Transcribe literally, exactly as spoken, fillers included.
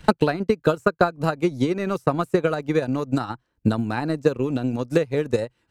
ಕ್ಲೈಂಟಿಗೆ ಕಳ್ಸಕ್ಕಾಗ್ದ ಹಾಗೆ ಏನೇನೋ ಸಮಸ್ಯೆಗಳಾಗಿವೆ ಅನ್ನೋದನ್ನ ನಮ್ ಮ್ಯಾನೇಜರು ನಂಗೆ ಮೊದಲೇ ಹೇಳ್ದೆ